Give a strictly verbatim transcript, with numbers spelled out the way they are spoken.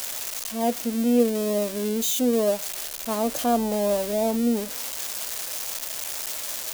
I believe we should welcome more real me.